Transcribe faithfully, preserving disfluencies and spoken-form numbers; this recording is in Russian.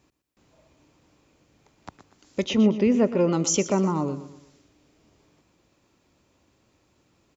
почему ты закрыл нам все каналы